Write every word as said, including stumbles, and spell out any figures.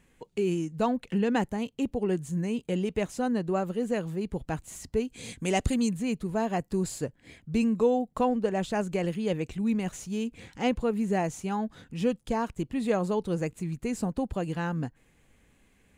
Et donc, le matin et pour le dîner, les personnes doivent réserver pour participer, mais l'après-midi est ouvert à tous. Bingo, conte de la chasse-galerie avec Louis Mercier, improvisation, jeux de cartes et plusieurs autres activités sont au programme.